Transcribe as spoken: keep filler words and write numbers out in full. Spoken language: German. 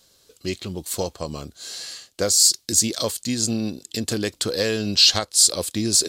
Mecklenburg-Vorpommern, dass sie auf diesen intellektuellen Schatz, auf dieses